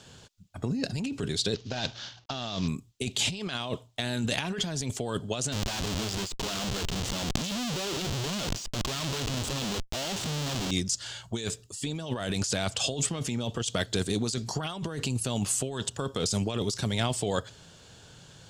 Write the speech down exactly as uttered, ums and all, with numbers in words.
I believe, I think he produced it, that um, it came out and the advertising for it wasn't that it was this groundbreaking film, even though it was a groundbreaking film with all female leads, with female writing staff, told from a female perspective. It was a groundbreaking film for its purpose and what it was coming out for.